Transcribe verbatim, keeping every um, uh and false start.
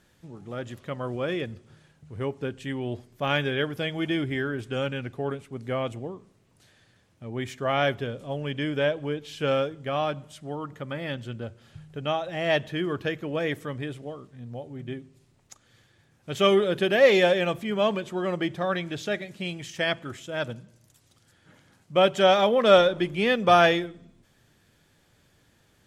We're glad you've come our way, and we hope that you will find that everything we do here is done in accordance with God's Word. Uh, we strive to only do that which uh, God's Word commands, and to, to not add to or take away from His Word in what we do. And so uh, today, uh, in a few moments, we're going to be turning to Second Kings chapter seven. But uh, I want to begin by